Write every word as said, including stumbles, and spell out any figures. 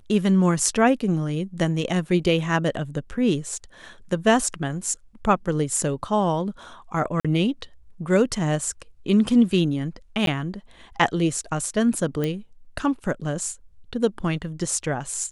Even more strikingly than the everyday habit of the priest, the vestments, properly so called, are ornate, grotesque, inconvenient, and, at least ostensibly, comfortless to the point of distress.